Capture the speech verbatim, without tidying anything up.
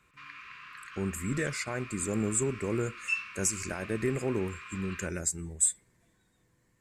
Und wieder scheint die Sonne so dolle, dass ich leider den Rollo hinunterlassen muss.